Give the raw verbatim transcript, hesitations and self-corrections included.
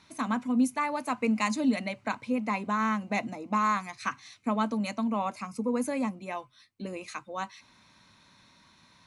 ไม่สามารถ promise ได้ว่าจะเป็นการช่วยเหลือในประเภทใดบ้างแบบไหนบ้างอะค่ะเพราะว่าตรงเนี้ยต้องรอทางซูเปอร์ไวเซอร์อย่างเดียวเลยค่ะเพราะว่า